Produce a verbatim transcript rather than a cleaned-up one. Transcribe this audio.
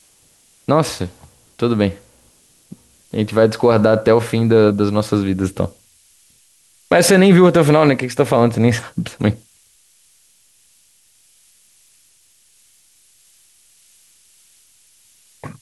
Nossa, tudo bem. A gente vai discordar até o fim da- das nossas vidas, então. Mas você nem viu até o final, né? O que que você tá falando? Você nem sabe também.